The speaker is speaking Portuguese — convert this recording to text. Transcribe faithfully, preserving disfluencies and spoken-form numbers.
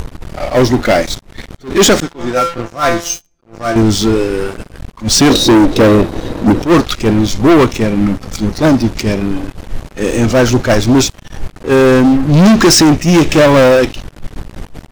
aos locais. Eu já fui convidado para vários, vários uh, concertos, quer no Porto, quer em Lisboa, quer no Pavilhão Atlântico, quer uh, em vários locais, mas uh, nunca senti aquela,